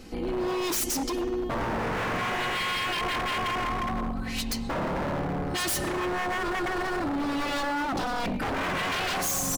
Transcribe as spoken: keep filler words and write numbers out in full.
ist die Nacht, das Blut, die Gottes.